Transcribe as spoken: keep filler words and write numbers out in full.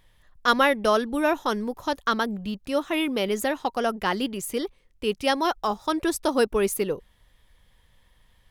আমাৰ দলবোৰৰ সন্মুখত আমাক দ্বিতীয় শাৰীৰ মেনেজাৰসকলক গালি দিছিল তেতিয়া মই অসন্তুষ্ট হৈ পৰিছিলোঁ।